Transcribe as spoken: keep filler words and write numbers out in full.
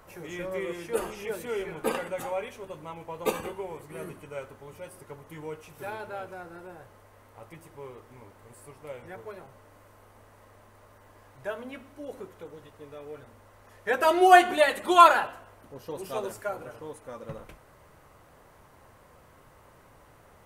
Че, и ты все, не все ему, ты когда говоришь вот одному, потом на другого взгляда кидает, то получается, ты как будто его отчитываешь. Да, да, да, да, да. А ты типа, ну, рассуждаешь. Я понял. Да мне похуй, кто будет недоволен. Это мой, блядь, город! Ушел, Ушел из кадра. Ушел с кадра, да.